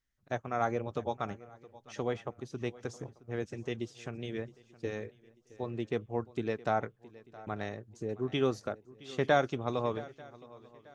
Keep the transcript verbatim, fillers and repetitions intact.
এখন আর আগের মতো বকা নেই, সবাই সবকিছু দেখতেছে, ভেবেচিন্তে ডিসিশন নিবে যে কোন দিকে ভোট দিলে তার মানে যে রুটি রোজগার সেটা আর কি ভালো হবে।